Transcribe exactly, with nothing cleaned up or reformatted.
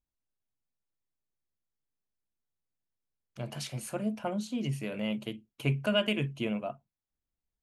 いや、確かにそれ楽しいですよね。け、結果が出るっていうのが。